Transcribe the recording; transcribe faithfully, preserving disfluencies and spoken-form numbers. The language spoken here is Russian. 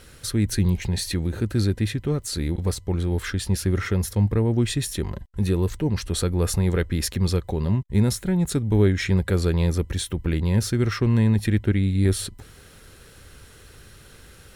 своей циничности выход из этой ситуации, воспользовавшись несовершенством правовой системы. Дело в том, что согласно европейским законам, иностранец, отбывающий наказание за преступления, совершенные на территории ЕС,